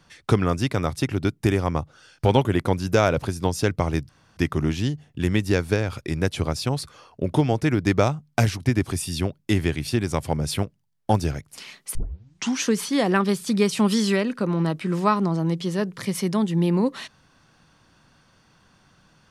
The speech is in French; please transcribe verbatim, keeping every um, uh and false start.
comme l'indique un article de Télérama. Pendant que les candidats à la présidentielle parlaient d'écologie, les médias verts et Natura Science ont commenté le débat, ajouté des précisions et vérifié les informations en direct. Touche aussi à l'investigation visuelle, comme on a pu le voir dans un épisode précédent du Mémo.